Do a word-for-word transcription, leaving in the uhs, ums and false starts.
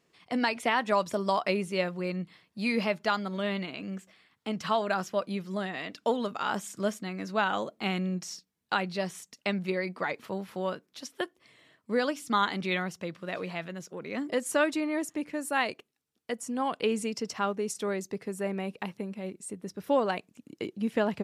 It makes our jobs a lot easier when you have done the learnings and told us what you've learned, all of us listening as well. And I just am very grateful for just the really smart and generous people that we have in this audience. It's so generous because, like, it's not easy to tell these stories because they make, I think I said this before, like, you feel like